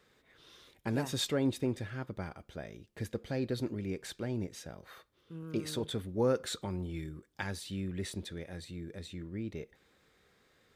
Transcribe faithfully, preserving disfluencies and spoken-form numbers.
And that's yeah. a strange thing to have about a play, because the play doesn't really explain itself. Mm. It sort of works on you as you listen to it, as you as you read it.